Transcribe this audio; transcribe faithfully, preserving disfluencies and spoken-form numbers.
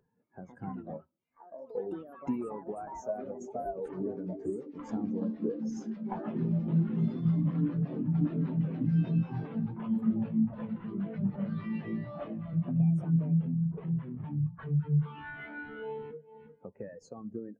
has kind of a old Dio Black Sabbath style rhythm to it. It sounds like this. Okay, so I'm doing